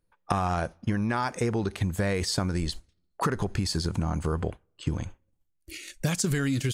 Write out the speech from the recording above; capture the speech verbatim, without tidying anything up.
uh, you're not able to convey some of these critical pieces of nonverbal cueing. That's a very interesting